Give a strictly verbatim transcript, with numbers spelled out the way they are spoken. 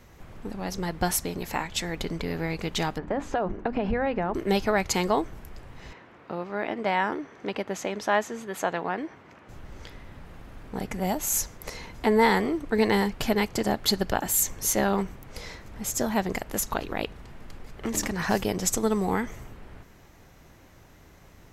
Otherwise my bus manufacturer didn't do a very good job of this. So, okay, here I go. Make a rectangle. Over and down. Make it the same size as this other one. Like this. And then we're going to connect it up to the bus. So I still haven't got this quite right. I'm just going to hug in just a little more.